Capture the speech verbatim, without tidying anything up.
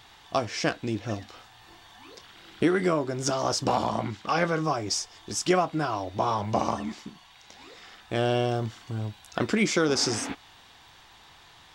I shan't need help. Here we go, Gonzalez Bomb. I have advice. Just give up now. Bomb, bomb. Um, well, I'm pretty sure this is...